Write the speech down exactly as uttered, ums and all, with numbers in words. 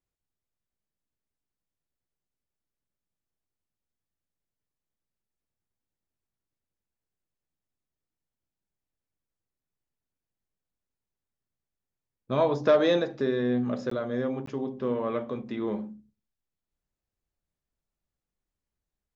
No, pues está bien, este, Marcela, me dio mucho gusto hablar contigo.